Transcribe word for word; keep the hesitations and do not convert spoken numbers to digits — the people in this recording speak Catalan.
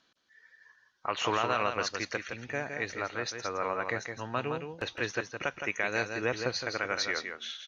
El solar de la descrita finca és la resta de la d'aquest número després de practicades diverses segregacions.